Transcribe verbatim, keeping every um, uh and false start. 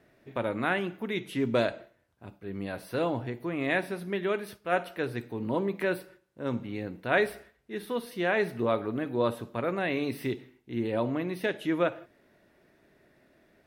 Paraná, em Curitiba. A premiação reconhece as melhores práticas econômicas, ambientais e sociais do agronegócio paranaense e é uma iniciativa